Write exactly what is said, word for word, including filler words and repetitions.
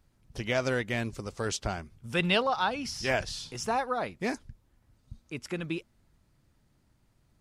together again for the first time. Vanilla Ice? Yes. Is that right? Yeah. It's going to be